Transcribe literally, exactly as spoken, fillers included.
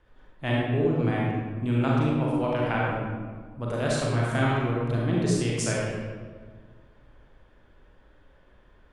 An old man knew nothing of what had happened, but the rest of my family were tremendously excited.